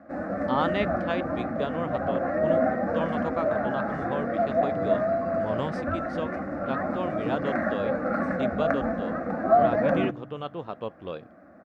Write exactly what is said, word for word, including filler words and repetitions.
আন এক ঠাইত বিজ্ঞানৰ হাতত কোনো উত্তৰ নথকা ঘটনাসমূহৰ বিশেষজ্ঞ মনঃচিকিৎসক ডাক্তৰ মীৰা দত্তই দিব্যা দত্ত ৰাগিনীৰ ঘটনাটো হাতত লয়।